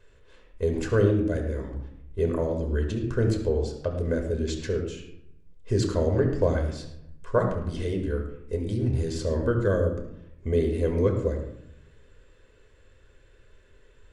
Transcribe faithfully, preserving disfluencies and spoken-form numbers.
and trained by them in all the rigid principles of the Methodist Church. His calm replies, proper behavior, and even his somber garb made him look like